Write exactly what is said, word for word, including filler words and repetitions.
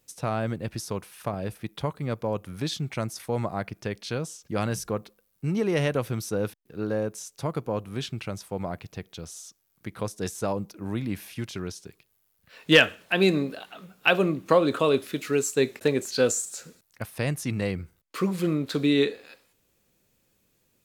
time in episode five, we're talking about vision transformer architectures. Johannes got nearly ahead of himself. Let's talk about vision transformer architectures because they sound really futuristic. Yeah, I mean, I wouldn't probably call it futuristic. I think it's just a fancy name. Proven to be